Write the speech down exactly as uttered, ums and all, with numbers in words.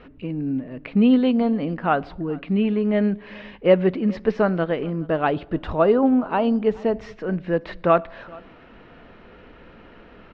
in Knielingen, in Karlsruhe-Knielingen. Er wird insbesondere im Bereich Betreuung eingesetzt und wird dort